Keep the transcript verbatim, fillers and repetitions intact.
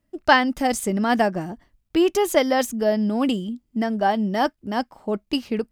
Pink panther ಸಿನಿಮಾದಾಗ Peter ಸೆಲ್ಲರ್ಸ್‌ಗ ನೋಡಿ ನಂಗ ನಕ್ ನಕ್ ಹೊಟ್ಟಿ ಹಿಡ್ಕೊಂಬಿಡ್ತು.